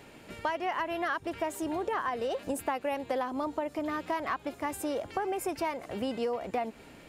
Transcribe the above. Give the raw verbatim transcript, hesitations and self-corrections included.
Pada arena aplikasi mudah alih, Instagram telah memperkenalkan aplikasi permesejan video dan